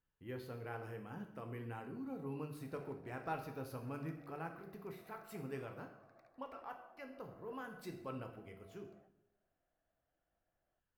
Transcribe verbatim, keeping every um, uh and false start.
यस सङ्ग्रहालयमा तमिलनाडु र रोमनसितको व्यापारसित सम्बन्धित कलाकृतिको साक्षी हुँदै गर्दा म त अत्यन्त रोमाञ्चित बन्न पुगेको छु।